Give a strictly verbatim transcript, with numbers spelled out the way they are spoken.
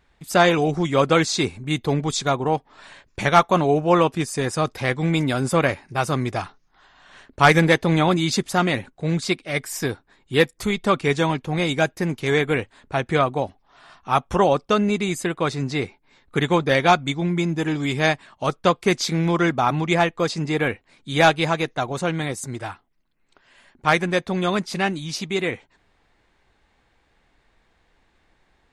십사일 오후 여덟 시 미 동부 시각으로 백악관 오벌 오피스에서 대국민 연설에 나섭니다. 바이든 대통령은 이십삼일 공식 X, 옛 트위터 계정을 통해 이 같은 계획을 발표하고 앞으로 어떤 일이 있을 것인지 그리고 내가 미국민들을 위해 어떻게 직무를 마무리할 것인지를 이야기하겠다고 설명했습니다. 바이든 대통령은 지난 이십일일